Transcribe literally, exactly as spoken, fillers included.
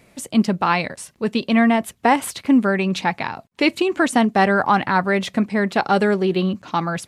into buyers with the internet's best converting checkout, fifteen percent better on average compared to other leading commerce